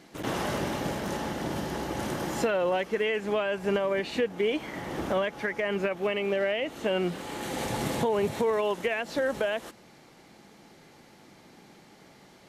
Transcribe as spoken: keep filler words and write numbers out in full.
So like it is, was, and always should be, Electric ends up winning the race and pulling poor old Gasser back